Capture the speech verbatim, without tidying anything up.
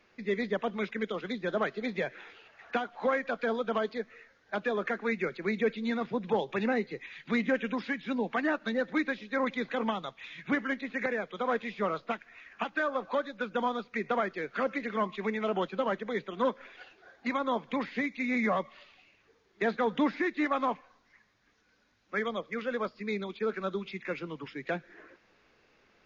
Везде, везде, под мышками тоже, везде, давайте, везде. Так, ходит Отелло, давайте. Отелло, как вы идете? Вы идете не на футбол, понимаете? Вы идете душить жену, понятно? Нет, вытащите руки из карманов, выплюньте сигарету, давайте еще раз. Так, Отелло входит, Дездемона спит, давайте, храпите громче, вы не на работе, давайте быстро, ну. Иванов, душите ее. Я сказал, душите, Иванов. Но, Иванов, неужели вас семейного человека надо учить, как жену душить, а?